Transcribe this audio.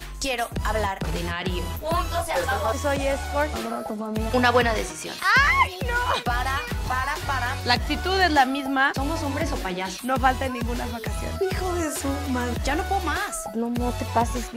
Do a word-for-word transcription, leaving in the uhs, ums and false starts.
Quiero hablar. Ordinario. Punto, se acabó. Soy Sport. Una buena decisión. ¡Ay, no! Para, para, para. La actitud es la misma. ¿Somos hombres o payasos? No falta ninguna vacación. Hijo de su madre. Ya no puedo más. No, no te pases.